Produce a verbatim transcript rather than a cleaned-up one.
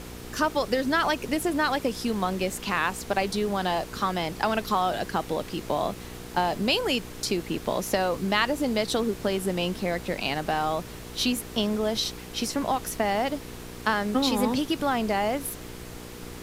couple, there's not like, this is not like a humongous cast, but I do want to comment. I want to call out a couple of people, uh, mainly two people. So Madison Mitchell, who plays the main character, Annabelle, she's English. She's from Oxford. Um, she's in Peaky Blinders.